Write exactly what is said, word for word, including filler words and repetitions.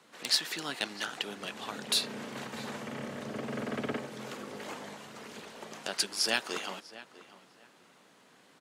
Makes me feel like I'm not doing my part. That's exactly how exactly how